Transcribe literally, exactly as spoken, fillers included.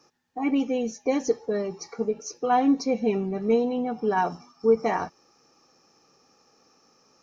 Maybe these desert birds could explain to him the meaning of love without